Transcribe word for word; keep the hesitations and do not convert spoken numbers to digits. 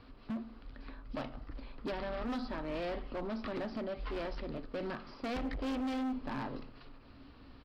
Bueno, y ahora vamos a ver cómo son las energías en el tema sentimental.